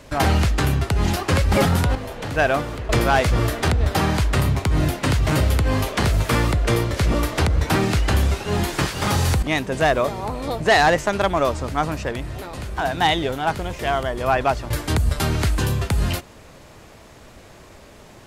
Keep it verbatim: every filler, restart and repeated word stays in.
No. Zero? Vai. Niente, zero? No. Zero, Alessandra Moroso, non la conoscevi? No. Vabbè, meglio, non la conosceva meglio, vai, bacio.